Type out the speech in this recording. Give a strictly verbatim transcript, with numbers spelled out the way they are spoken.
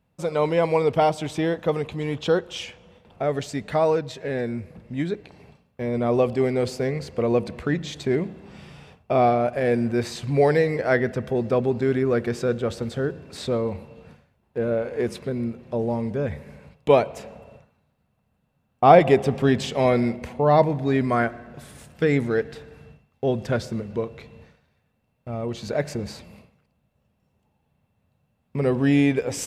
Doesn't know me, I'm one of the pastors here at Covenant Community Church. I oversee college and music, and I love doing those things, but I love to preach too. Uh, and this morning, I get to pull double duty. Like I said, Justin's hurt, so uh, it's been a long day. But I get to preach on probably my favorite Old Testament book, uh, which is Exodus. I'm going to read a